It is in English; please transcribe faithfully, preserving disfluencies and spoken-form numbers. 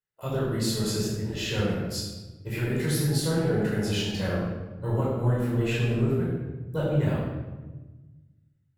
other resources in the show notes. If you're interested in starting your own transition town or want more information on the movement, let me know.